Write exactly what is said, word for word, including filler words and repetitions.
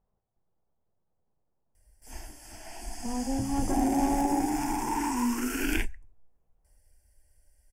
なるほどね。